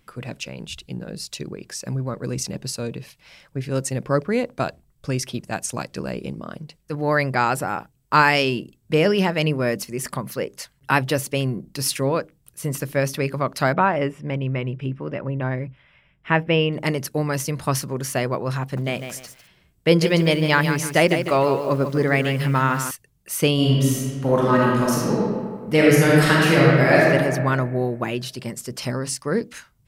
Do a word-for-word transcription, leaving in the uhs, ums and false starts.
could have changed in those two weeks. And we won't release an episode if we feel it's inappropriate, but please keep that slight delay in mind. The war in Gaza. I barely have any words for this conflict. I've just been distraught since the first week of October, as many, many people that we know have been, and it's almost impossible to say what will happen next. next. Benjamin, Benjamin Netanyahu's, Netanyahu's stated goal, goal of obliterating Hamas seems borderline impossible. There is no country on earth that has won a war waged against a terrorist group.